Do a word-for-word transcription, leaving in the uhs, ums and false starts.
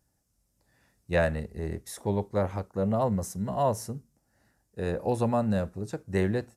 Yani e, psikologlar haklarını almasın mı? Alsın. E, o zaman ne yapılacak? Devlet